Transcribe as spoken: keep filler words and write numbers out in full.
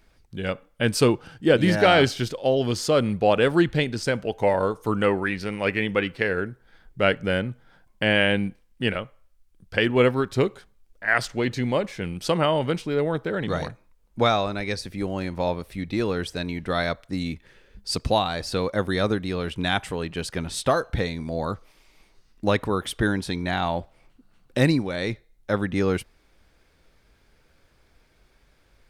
Yep. And so, yeah, these yeah. guys just all of a sudden bought every paint to sample car for no reason, like anybody cared back then. And, you know, paid whatever it took, asked way too much, and somehow eventually they weren't there anymore. Right. Well, and I guess if you only involve a few dealers, then you dry up the supply. So every other dealer is naturally just going to start paying more, like we're experiencing now. Anyway, every dealer's